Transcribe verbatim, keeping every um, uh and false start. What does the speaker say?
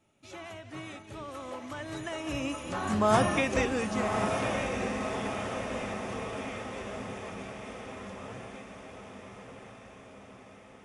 माँ के दिल